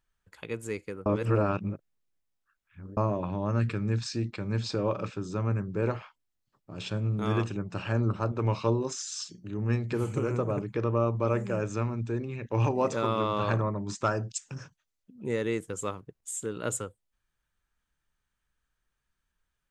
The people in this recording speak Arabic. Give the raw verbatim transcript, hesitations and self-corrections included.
حاجات زي كده اه ميرور. فعلا. اه هو انا كان نفسي كان نفسي اوقف الزمن امبارح عشان ليلة اه. الامتحان لحد ما اخلص يومين كده ثلاثة، بعد كده بقى برجع الزمن تاني وادخل الامتحان اه وانا مستعد. يا ريت يا صاحبي بس للأسف.